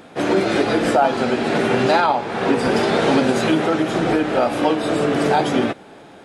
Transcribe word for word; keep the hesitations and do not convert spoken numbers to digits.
Complete the insides of it, and now it's, when this new thirty-two bit uh, flow system is actually